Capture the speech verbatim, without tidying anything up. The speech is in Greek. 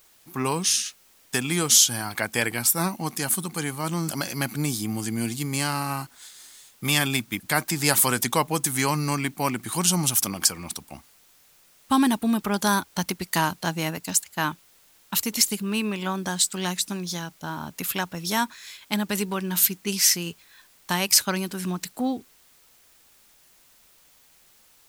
Απλώς τελείως ακατέργαστα ότι αυτό το περιβάλλον με, με πνίγει, μου δημιουργεί μια, μια λύπη. Κάτι διαφορετικό από ό,τι βιώνουν όλοι οι υπόλοιποι, χωρίς όμως αυτό να ξέρω να το πω. Πάμε να πούμε πρώτα τα τυπικά, τα διαδικαστικά. Αυτή τη στιγμή, μιλώντας τουλάχιστον για τα τυφλά παιδιά, ένα παιδί μπορεί να φοιτήσει τα έξι χρόνια του δημοτικού